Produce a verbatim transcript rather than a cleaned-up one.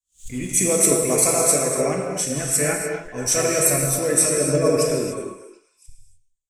Iritzi batzuk plazaratzerakoan sinatzea ausardia zantzua izaten dela uste dut.